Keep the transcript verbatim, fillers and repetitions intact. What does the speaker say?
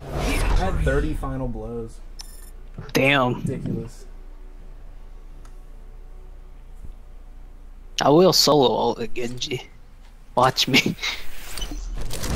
I had thirty final blows. Damn. Ridiculous. I will solo ult at Genji. Watch me.